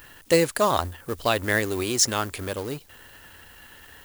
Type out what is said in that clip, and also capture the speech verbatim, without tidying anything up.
"They have gone," replied Mary Louise non-committally.